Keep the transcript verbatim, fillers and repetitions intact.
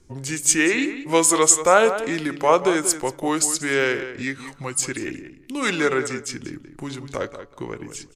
детей возрастает или падает спокойствие их матерей. Ну или родителей, будем так говорить.